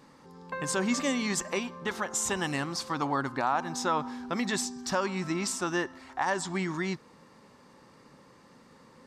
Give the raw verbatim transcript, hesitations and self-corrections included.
And so he's going to use eight different synonyms for the Word of God. And so let me just tell you these so that as we read